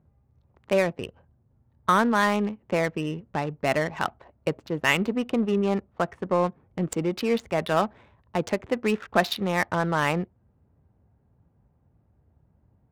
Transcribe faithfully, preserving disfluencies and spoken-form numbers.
Therapy. Online therapy by BetterHelp. It's designed to be convenient, flexible, and suited to your schedule. I took the brief questionnaire online